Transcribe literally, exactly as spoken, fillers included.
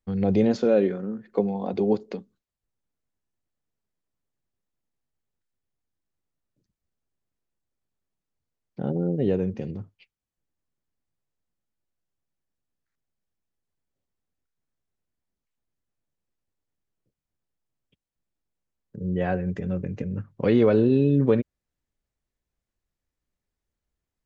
No, no tienes horario, ¿no? Es como a tu gusto. Ah, ya te entiendo. Ya te entiendo, te entiendo. Oye, igual buenísimo.